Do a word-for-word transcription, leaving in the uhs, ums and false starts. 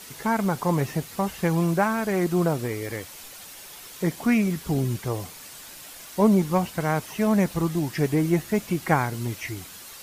Il karma come se fosse un dare ed un avere. E qui il punto. Ogni vostra azione produce degli effetti karmici.